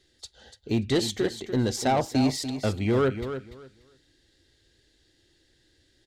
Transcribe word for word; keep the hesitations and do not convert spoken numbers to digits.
a district in the southeast of Europe.